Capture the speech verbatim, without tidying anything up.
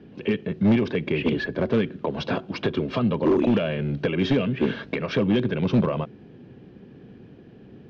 Eh, eh, mire usted que sí. se trata de que, como está usted triunfando con Uy. locura en televisión, sí. que no se olvide que tenemos un programa.